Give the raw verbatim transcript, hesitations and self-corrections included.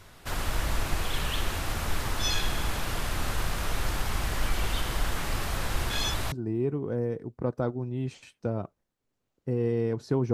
Brasileiro, é, o protagonista é o Seu